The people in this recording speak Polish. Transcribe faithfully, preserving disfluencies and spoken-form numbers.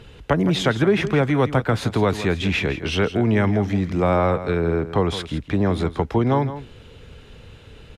Panie ministrze, gdyby się pojawiła taka sytuacja dzisiaj, że Unia mówi dla y, Polski, pieniądze popłyną,